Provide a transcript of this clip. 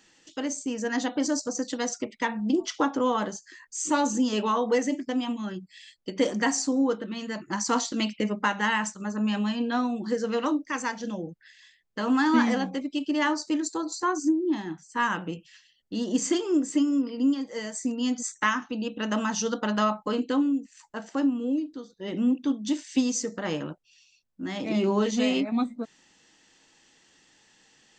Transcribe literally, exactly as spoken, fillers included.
Precisa, né? Já pensou se você tivesse que ficar vinte e quatro horas sozinha, igual o exemplo da minha mãe, que te- da sua também, da, a sorte também que teve o padrasto, mas a minha mãe não resolveu não casar de novo. Então, ela, ela Sim. teve que criar os filhos todos sozinha, sabe? E, e sem, sem linha, eh, assim, linha de staff ali para dar uma ajuda, para dar um apoio. Então, f- foi muito, eh, muito difícil para ela, né? E É, pois é, hoje, é uma situação.